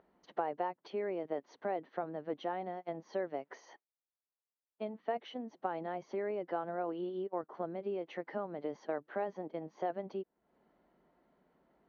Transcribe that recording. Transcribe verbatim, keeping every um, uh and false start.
by bacteria that spread from the vagina and cervix. Infections by Neisseria gonorrhoeae or Chlamydia trachomatis are present in seventy